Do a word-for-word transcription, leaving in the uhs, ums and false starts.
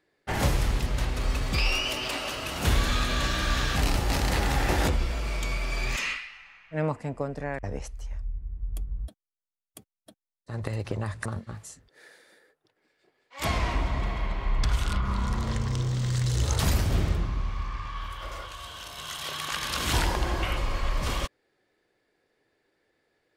Tenemos que encontrar a la bestia antes de que nazcan más.